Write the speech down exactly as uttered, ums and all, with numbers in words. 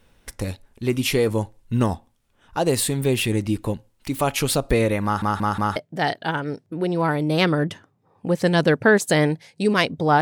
Le dicevo no. Adesso invece le dico ti faccio sapere ma ma ma ma. That um when you are enamored with another person, you might blush